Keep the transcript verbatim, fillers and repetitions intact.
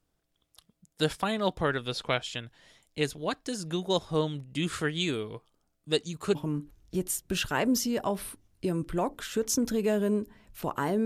The final part of this question is, what does Google Home do for you that you could... Jetzt beschreiben Sie auf Ihrem Blog, Schürzenträgerin, vor allem